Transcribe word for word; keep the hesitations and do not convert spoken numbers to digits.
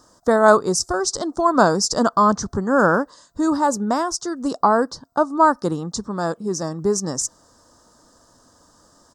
Pharaoh is first and foremost an entrepreneur who has mastered the art of marketing to promote his own business.